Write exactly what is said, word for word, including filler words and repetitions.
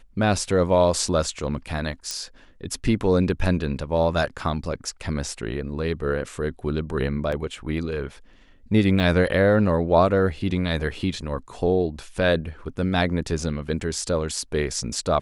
master of all celestial mechanics, its people independent of all that complex chemistry and labor for equilibrium by which we live, needing neither air nor water, heeding neither heat nor cold, fed with the magnetism of interstellar space and stop